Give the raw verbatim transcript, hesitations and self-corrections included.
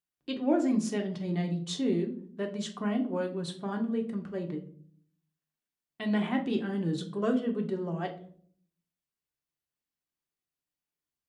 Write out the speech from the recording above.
It was in seventeen eighty-two that this grand work was finally completed, and the happy owners gloated with delight